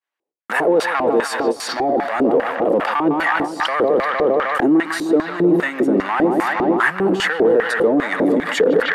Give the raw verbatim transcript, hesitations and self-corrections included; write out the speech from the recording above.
That was how this whole small bundle of a podcast started. And like so many things in life, I'm not sure where it's going in the future.